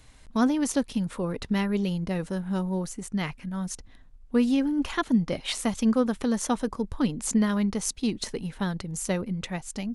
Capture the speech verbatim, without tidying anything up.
While he was looking for it, Mary leaned over her horse's neck and asked, "Were you and Cavendish setting all the philosophical points now in dispute that you found him so interesting?"